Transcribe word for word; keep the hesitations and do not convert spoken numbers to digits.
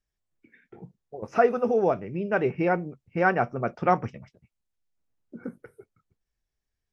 最後の方はね、みんなで部屋、部屋に集まってトランプしてましたね。